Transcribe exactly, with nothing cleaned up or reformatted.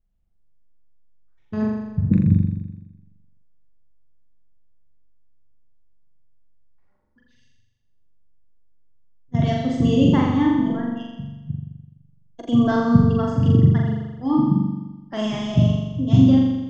Dari aku sendiri kayaknya gimana ya? Ketimbang dimasukin ke panitia, kayak ya ini aja